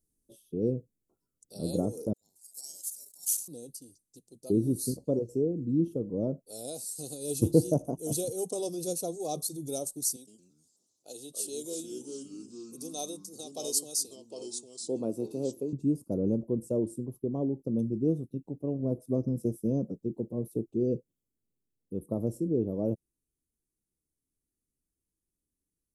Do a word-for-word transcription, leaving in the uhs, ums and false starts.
É, é, o gráfico tá impressionante. Tipo, tá fez o cinco parecer lixo agora. É, a gente, eu, já, eu pelo menos já achava o ápice do gráfico cinco. A gente a chega, gente e, chega e, e do nada do aparece um assim. Pô, mas a gente é refém disso, cara. Eu lembro quando saiu o cinco, eu fiquei maluco também. Meu Deus, eu tenho que comprar um Xbox trezentos e sessenta, eu tenho que comprar não sei o quê. Eu ficava assim mesmo, agora